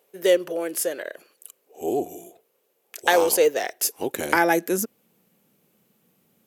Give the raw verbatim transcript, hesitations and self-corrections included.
than Born Sinner. Oh. Wow. I will say that. Okay. I like this